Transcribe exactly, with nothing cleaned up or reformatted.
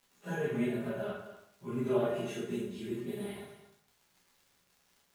ᱚᱠᱟᱨᱮ ᱢᱮᱱ ᱟᱠᱟᱫᱟ ᱩᱱᱤ ᱫᱚ ᱟᱨ ᱠᱤᱪᱷᱩ ᱫᱤᱱ ᱡᱤᱣᱮᱫ ᱢᱮᱱᱟᱭᱟ᱾